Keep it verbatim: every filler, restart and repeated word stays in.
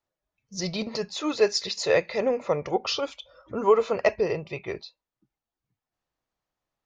Sie diente zusätzlich zur Erkennung von Druckschrift und wurde von Apple entwickelt.